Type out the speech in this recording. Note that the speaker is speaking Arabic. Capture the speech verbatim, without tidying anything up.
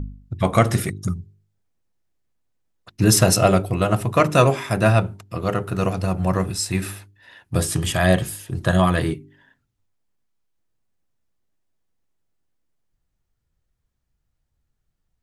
فكرت في ايه طب؟ كنت لسه هسألك والله، انا فكرت اروح دهب، اجرب كده اروح دهب مرة في الصيف. بس مش عارف انت ناوي على ايه.